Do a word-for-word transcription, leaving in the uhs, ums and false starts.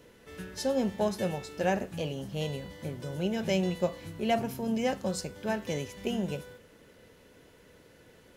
son en pos de mostrar el ingenio, el dominio técnico y la profundidad conceptual que distingue